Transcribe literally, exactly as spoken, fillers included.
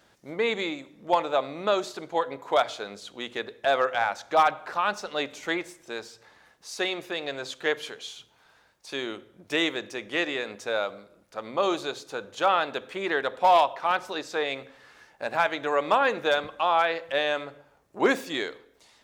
Maybe one of the most important questions we could ever ask. God constantly treats this same thing in the scriptures. To David, to Gideon, to, to Moses, to John, to Peter, to Paul, constantly saying and having to remind them, I am with you.